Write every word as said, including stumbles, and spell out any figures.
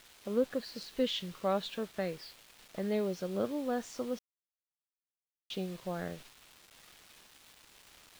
A look of suspicion crossed her face, and there was a little less solicitude. She inquired,